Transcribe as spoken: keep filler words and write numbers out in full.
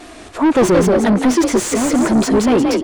Fathers in and visitors seldom come so late.